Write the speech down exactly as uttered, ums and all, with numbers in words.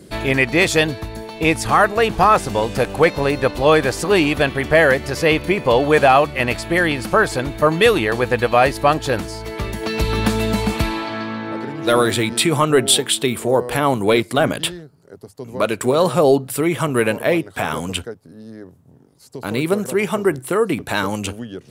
In addition, it's hardly possible to quickly deploy the sleeve and prepare it to save people without an experienced person familiar with the device functions. There is a two hundred sixty-four pound weight limit, but it will hold three hundred eight pounds and even three hundred thirty pounds